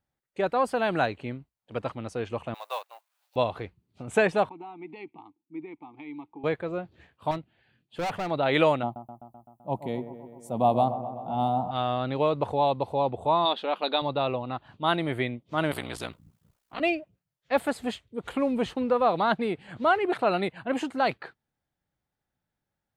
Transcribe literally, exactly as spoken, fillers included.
כי אתה עושה להם לייקים, שבטח מנסה לשלוח להם הודעות, נו. בוא אחי, מנסה לשלוח הודעה מדי פעם, מדי פעם, היי מה קורה כזה, נכון? שולח להם הודעה, היא לא עונה. אוקיי, סבבה. אני רואה עוד בחורה, עוד בחורה, בחורה, שולח לה גם הודעה לא עונה. מה אני מבין? מה אני מבין מזה? אני אפס וכלום ושום דבר. מה אני, מה אני בכלל? אני, אני פשוט לייק.